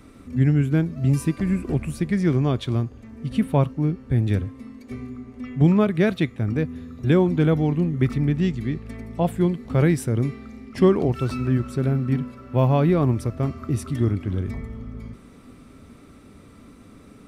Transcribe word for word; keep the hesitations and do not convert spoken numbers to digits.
Günümüzden bin sekiz yüz otuz sekiz yılına açılan iki farklı pencere. Bunlar gerçekten de Leon Delaborde'un betimlediği gibi Afyonkarahisar'ın çöl ortasında yükselen bir vahayı anımsatan eski görüntüleri.